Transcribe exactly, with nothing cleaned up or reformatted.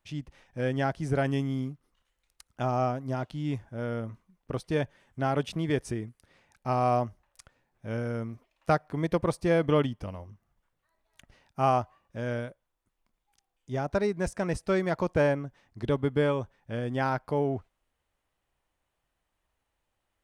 přijít e, nějaký zranění a nějaký e, prostě náročné věci. A e, tak mi to prostě bylo líto. No. A e, já tady dneska nestojím jako ten, kdo by byl e, nějakou